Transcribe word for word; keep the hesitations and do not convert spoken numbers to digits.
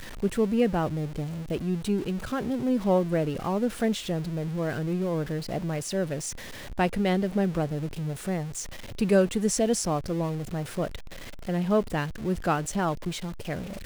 which will be about midday, that you do incontinently hold ready all the French gentlemen who are under your orders at my service, by command of my brother the King of France, to go to the said assault along with my foot, and I hope that, with God's help, we shall carry it.